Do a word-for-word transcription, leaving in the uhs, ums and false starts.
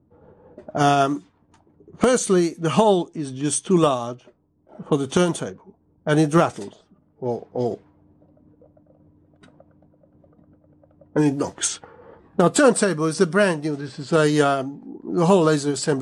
Um, firstly, the hole is just too large for the turntable, and it rattles, or, or and it knocks. Now, turntable is a brand new. This is a um, the whole laser assembly.